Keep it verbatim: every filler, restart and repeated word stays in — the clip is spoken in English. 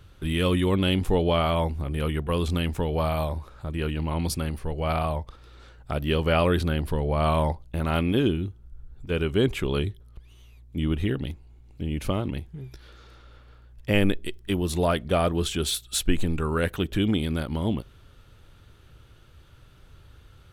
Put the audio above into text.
I'd yell your name for a while. I'd yell your brother's name for a while. I'd yell your mama's name for a while. I'd yell Valerie's name for a while. And I knew that eventually you would hear me and you'd find me. Mm. And it, it was like God was just speaking directly to me in that moment.